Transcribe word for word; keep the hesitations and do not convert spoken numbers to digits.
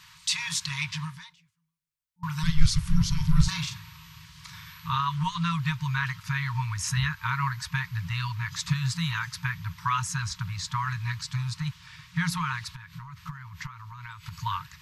Tuesday to prevent you from without use of force authorization? Uh, we'll know diplomatic failure when we see it. I don't expect the deal next Tuesday. I expect the process to be started next Tuesday. Here's what I expect. North Korea will try to run out the clock.